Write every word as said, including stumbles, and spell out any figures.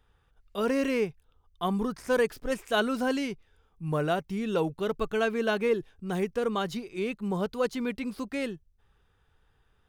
अरेरे! अमृतसर एक्स्प्रेस चालू झाली. मला ती लवकर पकडावी लागेल नाहीतर माझी एक महत्त्वाची मीटिंग चुकेल.